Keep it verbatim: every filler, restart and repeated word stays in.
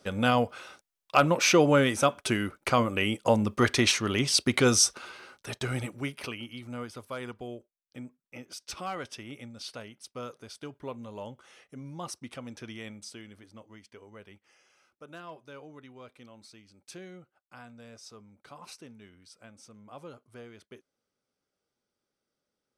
And now, I'm not sure where it's up to currently on the British release, because they're doing it weekly, even though it's available in its entirety in the States, but they're still plodding along. It must be coming to the end soon if it's not reached it already. But now they're already working on season two, and there's some casting news and some other various bits.